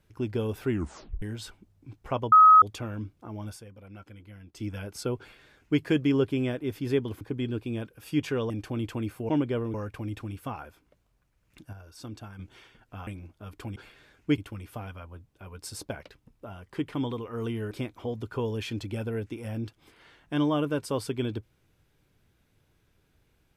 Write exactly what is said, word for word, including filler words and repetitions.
Go three or four years, probably term, I want to say, but I'm not going to guarantee that. So we could be looking at, if he's able to, could be looking at a future in twenty twenty-four, form of government, or twenty twenty-five, uh, sometime uh, of twenty twenty-five, I would, I would suspect. Uh, could come a little earlier, can't hold the coalition together at the end. And a lot of that's also going to depend